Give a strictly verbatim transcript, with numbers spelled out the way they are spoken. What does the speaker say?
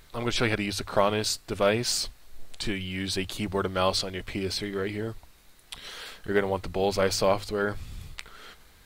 I'm going to show you how to use the Cronus device to use a keyboard and mouse on your P S three right here. You're going to want the Bullseye software.